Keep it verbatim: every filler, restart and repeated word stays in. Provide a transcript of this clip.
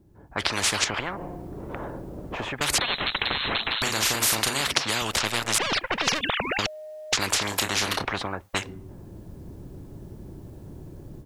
à qui ne cherche rien. Je suis parti mais d'un jeune centenaire qui a, au travers des l'intimité des jeunes couples enlacés.